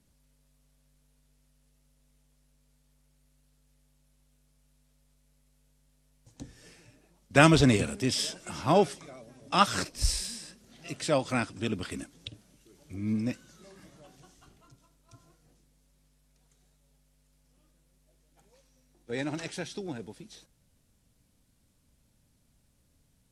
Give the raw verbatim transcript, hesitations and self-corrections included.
Dames en heren, het is half acht. Ik zou graag willen beginnen. Nee. Wil jij nog een extra stoel hebben of iets?